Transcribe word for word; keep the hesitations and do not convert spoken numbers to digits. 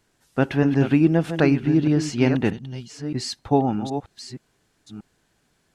But when the reign of Tiberius ended, his poems